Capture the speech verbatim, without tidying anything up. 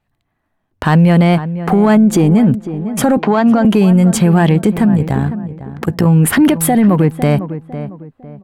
반면에 보완제는 서로 보완관계에 있는 재화를 뜻합니다. 보통 삼겹살을 먹을 때